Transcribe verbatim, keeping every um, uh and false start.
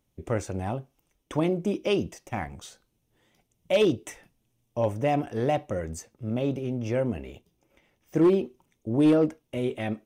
personnel, twenty-eight tanks, eight of them Leopards made in Germany, three wheeled A M